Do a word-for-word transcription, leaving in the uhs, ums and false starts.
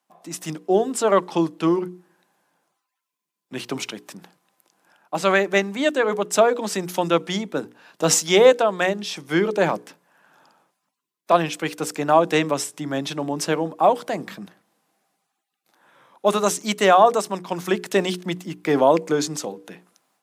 ist in unserer Kultur nicht umstritten. Also wenn wir der Überzeugung sind von der Bibel, dass jeder Mensch Würde hat, dann entspricht das genau dem, was die Menschen um uns herum auch denken. Oder das Ideal, dass man Konflikte nicht mit Gewalt lösen sollte.